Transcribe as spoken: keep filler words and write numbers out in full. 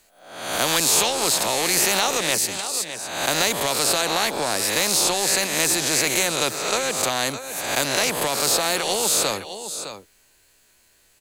And when Saul was told, he sent other messengers, and they prophesied likewise. Then Saul sent messengers again the third time, and they prophesied also.